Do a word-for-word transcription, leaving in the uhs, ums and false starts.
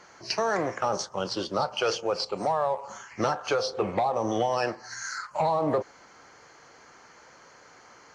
Term consequences, not just what's tomorrow, not just the bottom line on the